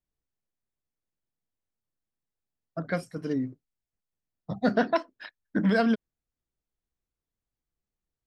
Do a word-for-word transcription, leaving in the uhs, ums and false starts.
مركز التدريب. من قبل